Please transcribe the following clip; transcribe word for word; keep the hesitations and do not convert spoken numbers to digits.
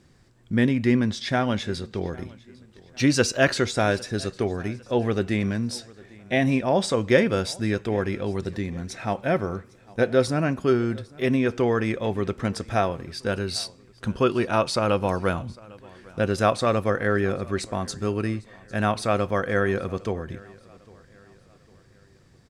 Many demons challenge his authority. Jesus exercised his authority over the demons, and he also gave us the authority over the demons. However, that does not include any authority over the principalities. That is completely outside of our realm. That is outside of our area of responsibility and outside of our area of authority.